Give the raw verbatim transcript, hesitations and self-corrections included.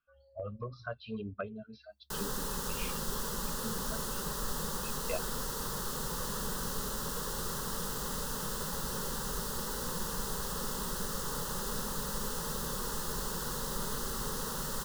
Although searching in binary search tree is there.